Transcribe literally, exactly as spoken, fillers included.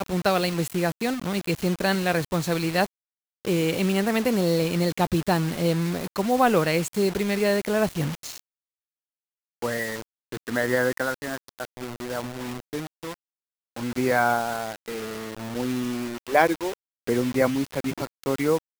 apuntado a la investigación, ¿no? Y que centran la responsabilidad eh, eminentemente en el, en el capitán. Eh, ¿Cómo valora este primer día de declaraciones? Pues el primer día de declaraciones ha sido un día muy intenso, un día eh, muy largo, pero un día muy satisfactorio